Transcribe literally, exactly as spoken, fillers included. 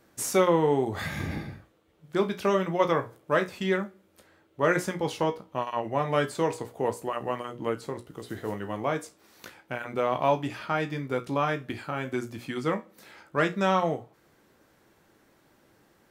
So we'll be throwing water right here. Very simple shot. Uh, one light source, of course, one light source because we have only one light. And uh, I'll be hiding that light behind this diffuser. Right now,